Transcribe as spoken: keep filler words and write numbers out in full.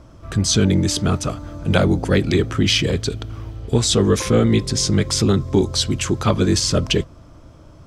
concerning this matter, and I will greatly appreciate it. Also refer me to some excellent books which will cover this subject.